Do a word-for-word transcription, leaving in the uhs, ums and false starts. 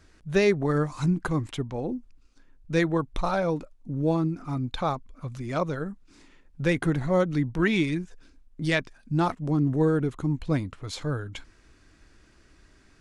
They were uncomfortable. They were piled one on top of the other. They could hardly breathe, yet not one word of complaint was heard.